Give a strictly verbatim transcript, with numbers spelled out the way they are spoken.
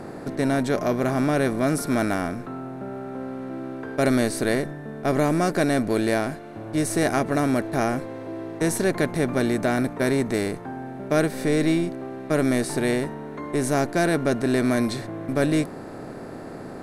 तेना जो अब्राहमा रे वंश मनान। परमेश्वरे अब्राहमा कने बोलिया कि से अपना मठा तीसरे कट्ठे बलिदान करी दे, पर फेरी परमेश्वरे इजाका रे बदले मंज बलि